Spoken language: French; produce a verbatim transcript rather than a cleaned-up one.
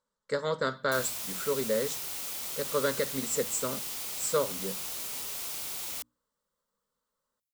quarante impasse du Florilège, quatre-vingt-quatre mille sept cents Sorgues